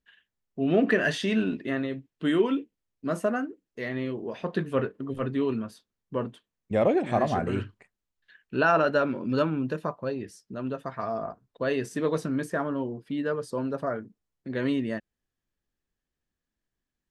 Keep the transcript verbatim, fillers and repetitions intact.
وممكن اشيل يعني بيول مثلا، يعني واحط جفر... جفارديول مثلا برضو. يا راجل يعني حرام شبه. عليك. لا لا، ده م- ده مدافع كويس، ده مدافع ح- كويس. سيبك بس من ميسي عمله فيه ده، بس هو مدافع جميل يعني.